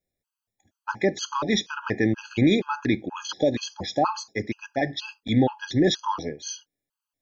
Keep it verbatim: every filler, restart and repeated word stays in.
Aquests codis permeten definir matrícules, codis postals, etiquetatge i moltes més coses.